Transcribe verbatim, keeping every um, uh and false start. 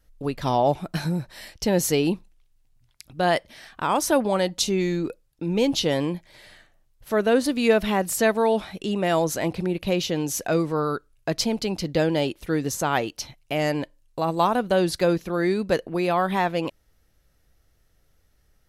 we call Tennessee. But I also wanted to mention, for those of you who have had several emails and communications over attempting to donate through the site, and a lot of those go through, but we are having